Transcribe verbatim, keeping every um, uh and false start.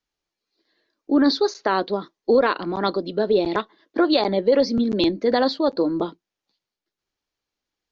Una sua statua, ora a Monaco di Baviera, proviene verosimilmente dalla sua tomba.